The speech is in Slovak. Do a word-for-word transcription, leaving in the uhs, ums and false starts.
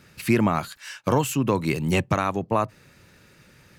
firmách. Rozsudok je neprávoplatný.